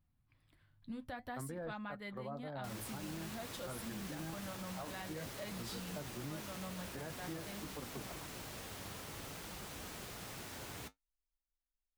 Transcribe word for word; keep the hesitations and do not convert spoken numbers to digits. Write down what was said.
Nutata sifa madedenya anti hecho sinda kono no mlale eji kono no matata